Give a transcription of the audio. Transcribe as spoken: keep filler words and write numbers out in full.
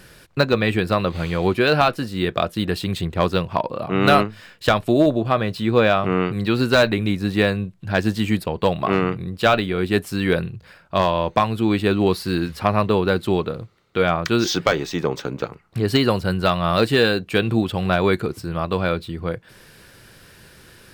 那个没选上的朋友，我觉得他自己也把自己的心情调整好了、啊嗯、那想服务不怕没机会啊、嗯、你就是在邻里之间还是继续走动嘛、嗯、你家里有一些资源呃，帮助一些弱势常常都有在做的，对啊，就是失败也是一种成长，也是一种成长啊，而且卷土重来未可知嘛，都还有机会。